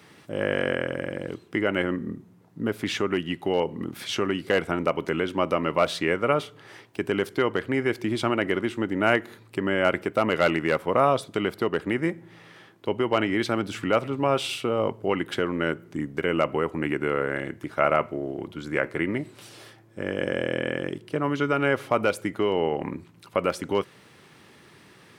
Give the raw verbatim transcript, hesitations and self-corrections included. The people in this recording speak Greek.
Ε, πήγανε με φυσιολογικό, φυσιολογικά ήρθαν τα αποτελέσματα με βάση έδρας και τελευταίο παιχνίδι ευτυχήσαμε να κερδίσουμε την ΑΕΚ και με αρκετά μεγάλη διαφορά στο τελευταίο παιχνίδι, το οποίο πανηγυρίσαμε τους φιλάθλους μας, που όλοι ξέρουν την τρέλα που έχουν και τη χαρά που τους διακρίνει. Ε, και νομίζω ήταν φανταστικό, φανταστικό.